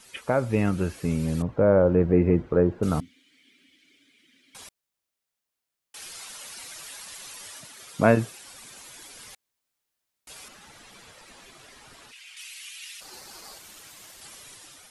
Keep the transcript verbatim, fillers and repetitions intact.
ficar vendo, assim. Eu nunca levei jeito pra isso, não. Mas,